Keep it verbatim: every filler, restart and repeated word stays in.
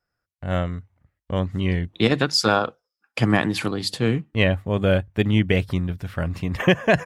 Um, well, new. Yeah, that's uh, come out in this release too. Yeah, well, the, the new back end of the front end.